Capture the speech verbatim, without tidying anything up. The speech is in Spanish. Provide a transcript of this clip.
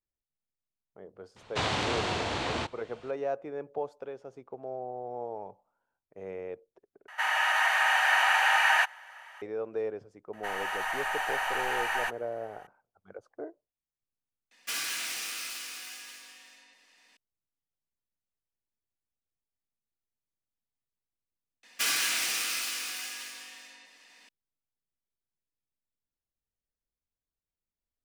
Oye, pues está increíble. Por ejemplo, ya tienen postres así como... eh, ¿y de dónde eres? Así como de que aquí este postre es la mera... ¿La mera Skr?